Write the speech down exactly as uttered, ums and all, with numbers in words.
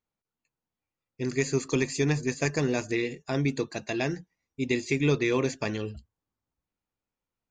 Entre sus colecciones destacan las de ámbito catalán y del Siglo de Oro español.